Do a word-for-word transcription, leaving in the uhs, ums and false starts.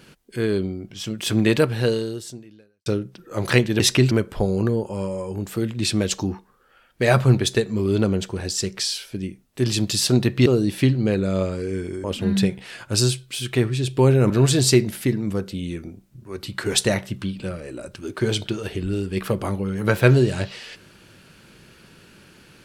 øh, som, som netop havde sådan et eller andet, så omkring det der skilt med porno, og hun følte ligesom, man skulle være på en bestemt måde, når man skulle have sex, fordi det er ligesom det, sådan, det bliver i film, eller øh, og sådan nogle mm. ting. Og så, så kan jeg huske, at jeg spurgte hende, om du nogensinde set en film, hvor de, hvor de kører stærkt i biler, eller du ved, kører som død og helvede væk fra bankrøver. Hvad fanden ved jeg?